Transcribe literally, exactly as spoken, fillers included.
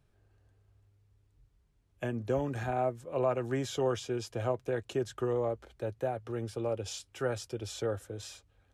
and don't have a lot of resources to help their kids grow up, that that brings a lot of stress to the surface.